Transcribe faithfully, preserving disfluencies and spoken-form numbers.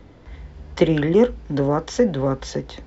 триллер двадцать двадцать